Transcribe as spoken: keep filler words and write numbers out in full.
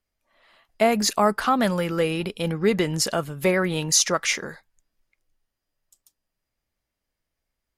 Eggs are commonly laid in ribbons of varying structure.